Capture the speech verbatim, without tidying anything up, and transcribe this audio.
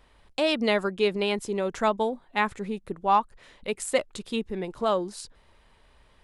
Abe never give Nancy no trouble after he could walk, except to keep him in clothes.